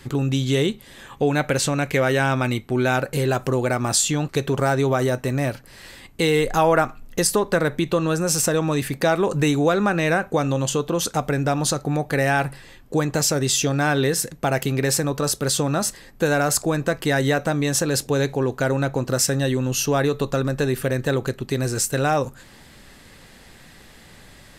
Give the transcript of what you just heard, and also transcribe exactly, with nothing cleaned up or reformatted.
un D J o una persona que vaya a manipular eh, la programación que tu radio vaya a tener. Eh, ahora, esto, te repito, no es necesario modificarlo. De igual manera, cuando nosotros aprendamos a cómo crear cuentas adicionales para que ingresen otras personas, te darás cuenta que allá también se les puede colocar una contraseña y un usuario totalmente diferente a lo que tú tienes de este lado.